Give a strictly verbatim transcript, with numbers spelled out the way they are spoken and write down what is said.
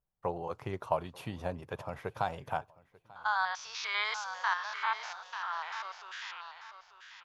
说我可以考虑去一下你的城市看一看。呃，其实新兰还